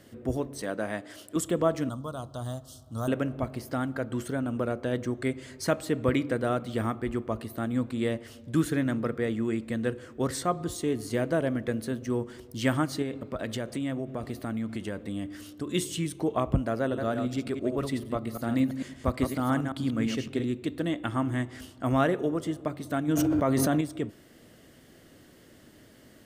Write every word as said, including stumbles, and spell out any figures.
बहुत ज़्यादा है। उसके बाद जो नंबर आता है गालिबन पाकिस्तान का दूसरा नंबर आता है, जो कि सबसे बड़ी तादाद यहाँ पे जो पाकिस्तानियों की है दूसरे नंबर पे है यूएई के अंदर, और सबसे ज़्यादा रेमिटेंसेस जो यहाँ से जाती हैं वो पाकिस्तानियों की जाती हैं। तो इस चीज़ को आप अंदाज़ा लगा लीजिए कि ओवरसीज़ पाकिस्तानी पाकिस्तान की मईशत के लिए कितने अहम हैं। हमारे ओवरसीज़ पाकिस्तानियों पाकिस्तानी के